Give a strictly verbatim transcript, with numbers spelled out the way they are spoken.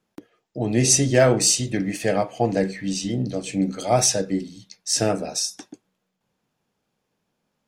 On essaya aussi de lui faire apprendre la cuisine dans une grasse abbaye Saint-Vaast.